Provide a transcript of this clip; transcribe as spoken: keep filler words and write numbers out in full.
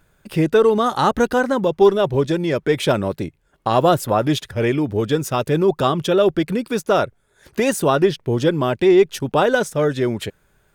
ખેતરોમાં આ પ્રકારના બપોરના ભોજનની અપેક્ષા નહોતી, આવા સ્વાદિષ્ટ ઘરેલું ભોજન સાથેનું કામચલાઉ પિકનિક વિસ્તાર! તે સ્વાદિષ્ટ ભોજન માટે એક છુપાયેલા સ્થળ જેવું છે.